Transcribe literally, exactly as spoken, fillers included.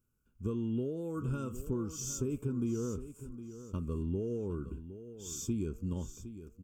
The Lord hath forsaken the earth, and the Lord seeth not.